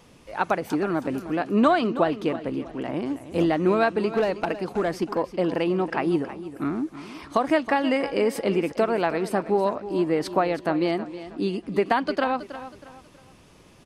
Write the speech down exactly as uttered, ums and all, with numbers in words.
Ha aparecido en una película, no en cualquier película, ¿eh? En la nueva película de Parque Jurásico, El Reino Caído. ¿eh? Jorge Alcalde es el director de la revista Quo y de Esquire también, y de tanto trabajo...